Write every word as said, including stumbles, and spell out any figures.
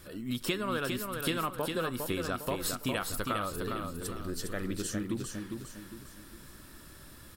Gli chiedono, della, chiedono, della, chiedono a Pop della difesa, Pop si tira, si tira, si tira, si tira, si tira, si tira, si tira, si tira, si tira, si tira,